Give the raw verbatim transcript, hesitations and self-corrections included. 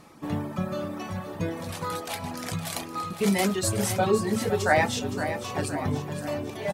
You can then just dispose into the trash, trash as normal.